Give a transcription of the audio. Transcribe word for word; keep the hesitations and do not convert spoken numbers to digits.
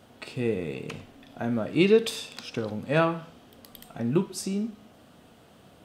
Okay, einmal Edit, Steuerung R, ein Loop ziehen.